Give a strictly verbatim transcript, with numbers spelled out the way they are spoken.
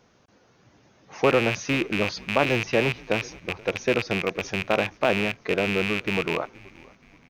Fueron así los valencianistas los terceros en representar a España, quedando en último lugar.